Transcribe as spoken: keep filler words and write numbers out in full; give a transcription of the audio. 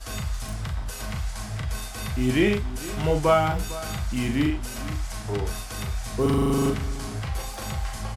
iri mụbaa iri bụ